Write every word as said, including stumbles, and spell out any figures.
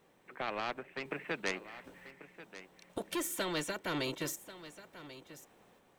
Escalada sem precedentes. O que são exatamente, são exatamente